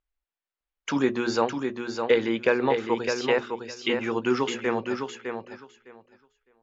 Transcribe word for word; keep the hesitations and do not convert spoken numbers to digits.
Tous les deux ans, tous les deux ans, elle est également forestière et dure deux jours supplémentaires.